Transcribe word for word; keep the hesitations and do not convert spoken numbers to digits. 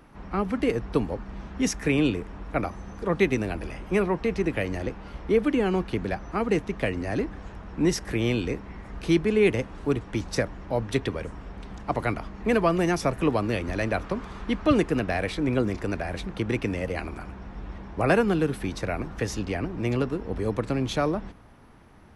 അവിടെ എത്തുമ്പം ഈ സ്ക്രീനിൽ കണ്ടോ റൊട്ടേറ്റ് ചെയ്യുന്നത് കണ്ടില്ലേ? ഇങ്ങനെ റൊട്ടേറ്റ് ചെയ്ത് കഴിഞ്ഞാൽ എവിടെയാണോ കിബില അവിടെ എത്തിക്കഴിഞ്ഞാൽ ഈ സ്ക്രീനിൽ കിബിലയുടെ ഒരു പിക്ചർ ഒബ്ജക്റ്റ് വരും. അപ്പോൾ കണ്ടോ ഇങ്ങനെ വന്നു കഴിഞ്ഞാൽ സർക്കിൾ വന്നു കഴിഞ്ഞാൽ അതിൻ്റെ അർത്ഥം ഇപ്പോൾ നിൽക്കുന്ന ഡയറക്ഷൻ നിങ്ങൾ നിൽക്കുന്ന ഡയറക്ഷൻ കിബിലയ്ക്ക് നേരെയാണെന്നാണ്. വളരെ നല്ലൊരു ഫീച്ചറാണ്, ഫെസിലിറ്റിയാണ്. നിങ്ങളിത് ഉപയോഗപ്പെടുത്തണം ഇൻഷാ അല്ലാഹ്.